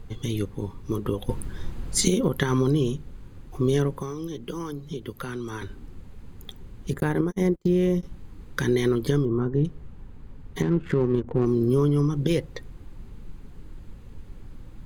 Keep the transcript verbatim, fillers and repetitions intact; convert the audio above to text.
me yupo modoko. Si otamo ni omiero kong e don e dukan man. Ikare ma en tie kaneno jami magi en chumi kom nyonyo mabet.